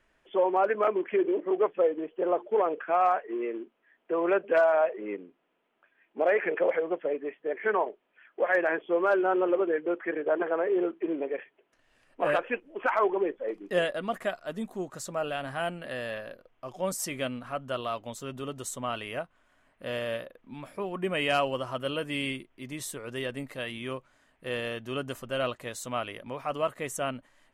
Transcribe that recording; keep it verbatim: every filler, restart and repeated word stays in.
soomaali maamulkeedu wuxuu uga faa'iidaystay la kulanka dawladda maraykanka waxay uga faa'iidaysteen xino waxay dhahay Soomaaliland labada indhood ka rid anagana in in naga rid marka si sax uga may faa'iidaystay marka adinku ka Soomaaliland ahaan aqoonsigan hadda la aqoonsaday dawladda Soomaaliya muxuu dhimayaa wada hadaladii idii socday adinka iyo dawladda federaalka ee Soomaaliya ma waxaad warkaysaan